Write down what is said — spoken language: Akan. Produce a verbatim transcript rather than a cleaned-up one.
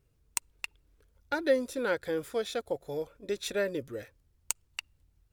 Adɛn nti na akanfoɔ hyɛ kɔkɔɔ de kyerɛ anibere?